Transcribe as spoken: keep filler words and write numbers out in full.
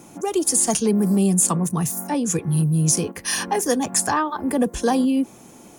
ready to settle in with me and some of my favourite new music. Over the next hour, I'm going to play you